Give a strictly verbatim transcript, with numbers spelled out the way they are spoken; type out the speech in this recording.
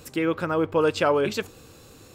wszystkiego kanały poleciały. Jeszcze w